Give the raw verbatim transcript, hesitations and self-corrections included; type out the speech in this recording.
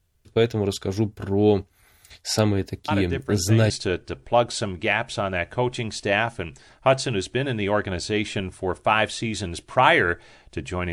Поэтому расскажу про самые такие значимые. To, to plug some gaps on that coaching staff, and Hudson has been in the organization for five seasons prior to joining